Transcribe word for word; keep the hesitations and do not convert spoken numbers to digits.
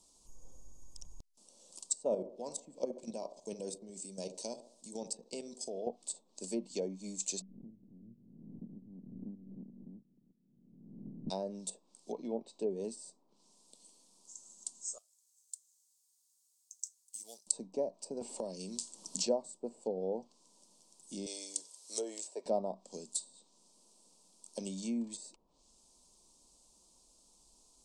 So, once you've opened up Windows Movie Maker, you want to import the video you've just... And what you want to do is... You want to get to the frame just before you move the gun upwards. And you use...